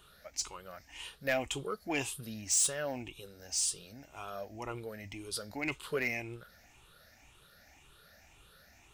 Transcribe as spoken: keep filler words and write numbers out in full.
what's going on. Now, to work with the sound in this scene, uh, what I'm going to do is I'm going to put in